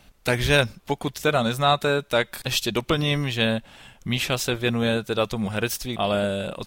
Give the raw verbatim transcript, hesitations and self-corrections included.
Takže pokud teda neznáte, tak ještě doplním, že Míša se věnuje teda tomu herectví, ale od